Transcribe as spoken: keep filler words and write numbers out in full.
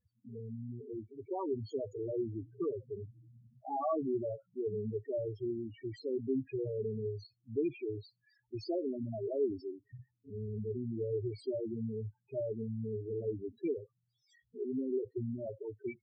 And he called himself a lazy cook. And I argue that with him because he, he's so detailed in his dishes. He's certainly not lazy. And, but anyway, his slogan was calling him a lazy cook. You may look him up or keep